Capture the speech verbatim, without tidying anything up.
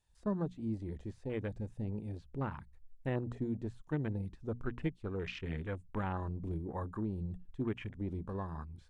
so much easier to say that a thing is black than to discriminate the particular shade of brown, blue, or green to which it really belongs.